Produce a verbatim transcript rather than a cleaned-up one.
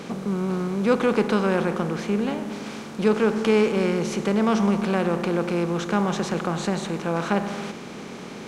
Yo creo que todo es reconducible. Yo creo que eh, si tenemos muy claro que lo que buscamos es el consenso y trabajar